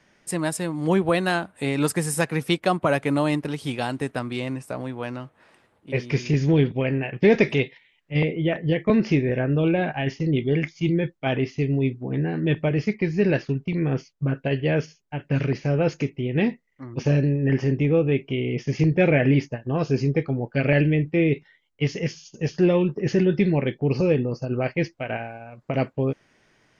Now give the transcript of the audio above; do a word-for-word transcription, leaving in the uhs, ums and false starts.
Se me hace muy buena. Eh, los que se sacrifican para que no entre el gigante también está muy bueno. Es que sí Y es muy buena. Fíjate que eh, ya, ya considerándola a ese nivel, sí me parece muy buena. Me parece que es de las últimas batallas aterrizadas que tiene. O mm, sea, en el sentido de que se siente realista, ¿no? Se siente como que realmente es, es, es, la ult- es el último recurso de los salvajes para, para poder